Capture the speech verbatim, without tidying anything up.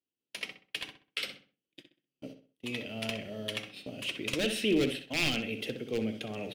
D I R slash P. Let's see what's on a typical McDonald's